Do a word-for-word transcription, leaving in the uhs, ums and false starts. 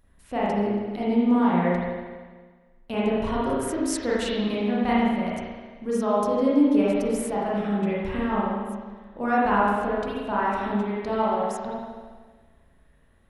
feted, and admired, and a public subscription in her benefit resulted in a gift of seven hundred pounds, or about three thousand five hundred dollars.